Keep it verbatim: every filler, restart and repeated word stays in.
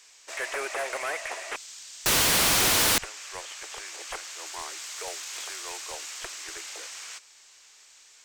two Tango Mike. Oscar two Tango Mike, Golf zero Golf two Victor.